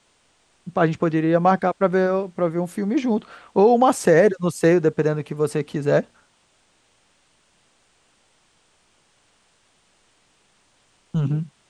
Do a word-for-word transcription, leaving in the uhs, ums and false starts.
A gente poderia marcar para ver, para ver um filme junto. Ou uma série, não sei, dependendo do que você quiser. Uhum.